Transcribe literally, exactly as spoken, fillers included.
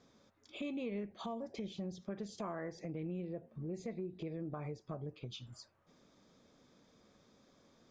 He needed politicians for the stars, and they needed the publicity given by his publications.